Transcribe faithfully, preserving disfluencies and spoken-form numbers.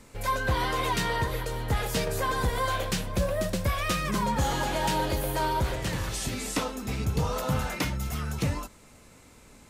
She's only one.